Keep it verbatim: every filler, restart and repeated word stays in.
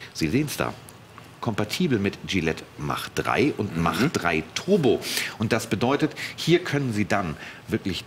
Sie sehen es da. Kompatibel mit Gillette Mach drei und mhm. Mach drei Turbo. Und das bedeutet, hier können Sie dann wirklich